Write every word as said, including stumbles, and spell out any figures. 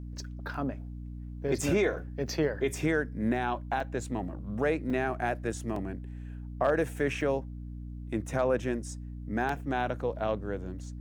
It's coming. There's it's no, here. It's here. It's here now at this moment. Right now at this moment. Artificial intelligence, mathematical algorithms